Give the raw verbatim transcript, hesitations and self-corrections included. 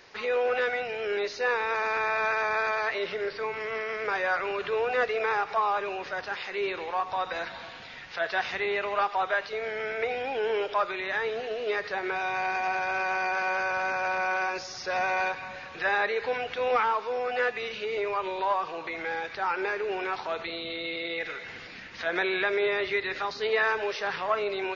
يظهرون من نسائهم ثم يعودون لما قالوا فتحرير رقبة فتحرير رقبة من قبل أن يتماسا ذلكم توعظون به والله بما تعملون خبير. فمن لم يجد فصيام شهرين